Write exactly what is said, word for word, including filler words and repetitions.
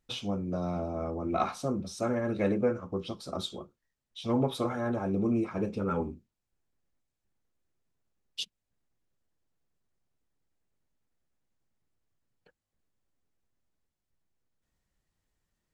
ولا ولا احسن، بس انا يعني غالبا هكون شخص اسوأ، عشان هم بصراحه يعني علموني حاجات ياما قوي.